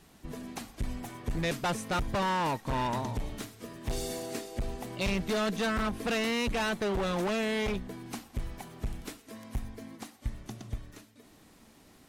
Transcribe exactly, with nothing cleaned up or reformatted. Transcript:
ne basta poco e ti ho già fregato away.